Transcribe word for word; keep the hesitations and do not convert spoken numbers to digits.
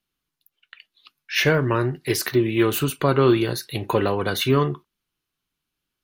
Sherman escribió sus parodias en colaboración